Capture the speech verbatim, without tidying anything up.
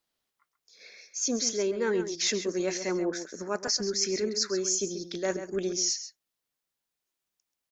S yimeslayen-a i d-yekcem Buḍyaf tamurt, d waṭas n usirem swayes i d-yegla deg wul-is.